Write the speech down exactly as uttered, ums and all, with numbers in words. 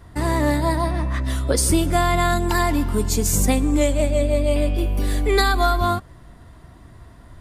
osigala ngali ku kisenge nabo